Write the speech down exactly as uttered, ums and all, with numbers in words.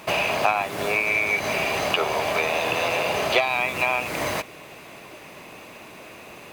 à, như trụ về giai nan